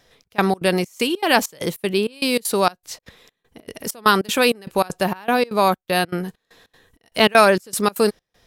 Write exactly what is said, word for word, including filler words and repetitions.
kan modernisera sig. För det är ju så att, som Anders var inne på, att det här har ju varit en, en rörelse som har funnits